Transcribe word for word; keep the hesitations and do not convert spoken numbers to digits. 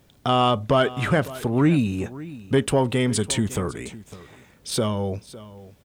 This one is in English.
Uh, but you have three Big twelve games at two thirty. So